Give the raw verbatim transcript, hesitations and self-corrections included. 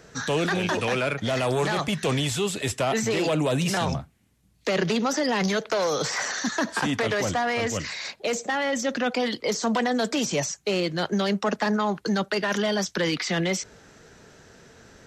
Todo el mundo, el dólar. La labor no. de pitonizos está sí, devaluadísima. No. Perdimos el año todos, sí, pero cual, esta vez, esta vez yo creo que son buenas noticias. Eh, no, no importa no, no pegarle a las predicciones